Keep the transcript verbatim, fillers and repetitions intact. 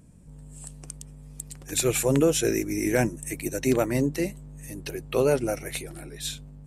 Esos fondos se dividirán equitativamente entre todas las regionales.